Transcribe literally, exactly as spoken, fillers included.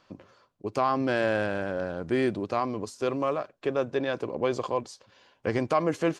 وطعم بيض وطعم بسطرمه، لا كده الدنيا هتبقى بايظه خالص. لكن طعم الفلفل